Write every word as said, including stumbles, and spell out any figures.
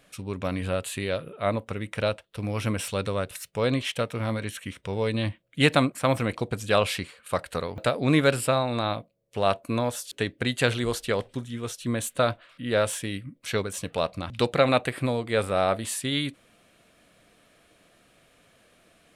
suburbanizácii. A áno, prvýkrát to môžeme sledovať v Spojených štátoch amerických po vojne. Je tam samozrejme kopec ďalších faktorov. Tá univerzálna platnosť tej príťažlivosti a odpudivosti mesta je asi všeobecne platná. Dopravná technológia závisí.